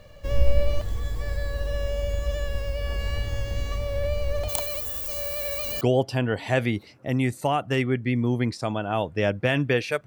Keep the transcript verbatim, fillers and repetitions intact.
Goaltender heavy, and you thought they would be moving someone out. They had Ben Bishop,